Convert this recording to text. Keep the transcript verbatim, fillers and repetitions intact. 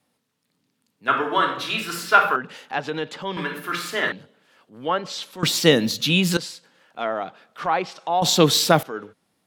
Number one, Jesus suffered as an atonement for sin. Once for sins. Jesus, or uh, Christ also suffered